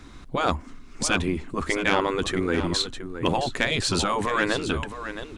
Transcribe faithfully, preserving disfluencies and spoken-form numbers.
"Well," said he, looking down on the two ladies, "the whole case is over and ended.